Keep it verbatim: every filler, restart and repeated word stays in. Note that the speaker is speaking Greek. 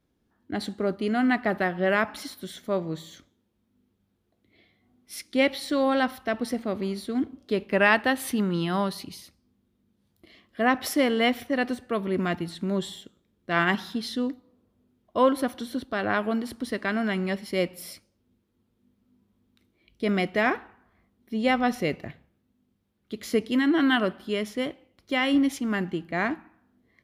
να σου προτείνω να καταγράψεις τους φόβους σου. Σκέψου όλα αυτά που σε φοβίζουν και κράτα σημειώσεις. Γράψε ελεύθερα τους προβληματισμούς σου, τα άγχη σου, όλους αυτούς τους παράγοντες που σε κάνουν να νιώθεις έτσι. Και μετά διάβασέ τα και ξεκίνα να αναρωτιέσαι ποια είναι σημαντικά